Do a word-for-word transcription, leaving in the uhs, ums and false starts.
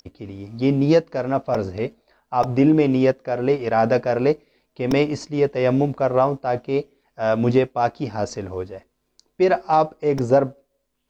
के लिए। ये नियत करना फ़र्ज़ है। आप दिल में नियत कर ले, इरादा कर ले कि मैं इसलिए तयम्मुम कर रहा हूँ ताकि मुझे पाकी हासिल हो जाए। फिर आप एक ज़रब